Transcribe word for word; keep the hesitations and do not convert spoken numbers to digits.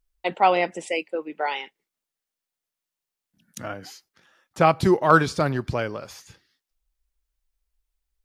I'd probably have to say Kobe Bryant. Nice. Top two artists on your playlist.